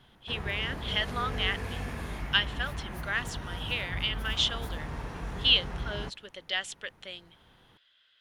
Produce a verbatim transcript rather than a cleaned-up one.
He ran headlong at me. I felt him grasp my hair and my shoulder. He had closed with a desperate thing.